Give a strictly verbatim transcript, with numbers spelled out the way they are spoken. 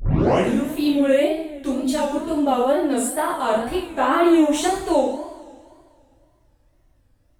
वाढीमुळे तुमच्या कुटुंबावर नसता आर्थिक ताण येऊ शकतो.